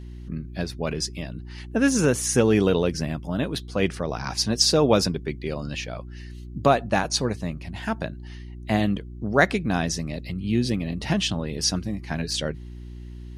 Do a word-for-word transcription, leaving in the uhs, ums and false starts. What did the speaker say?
as what is in. Now, this is a silly little example, and it was played for laughs, and it so wasn't a big deal in the show. But that sort of thing can happen. And recognizing it and using it intentionally is something that kind of started